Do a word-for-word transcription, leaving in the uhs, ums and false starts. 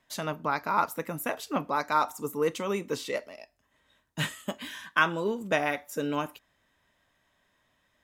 of Black Ops, the conception of Black Ops was literally the shipment. I moved back to North